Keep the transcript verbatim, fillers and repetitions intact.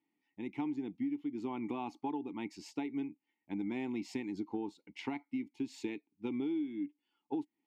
And it comes in a beautifully designed glass bottle that makes a statement. And the Manly scent is, of course, attractive to set the mood. Also,